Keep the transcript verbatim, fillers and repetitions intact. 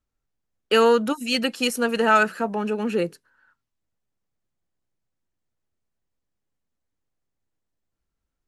Eu duvido que isso na vida real vai ficar bom de algum jeito.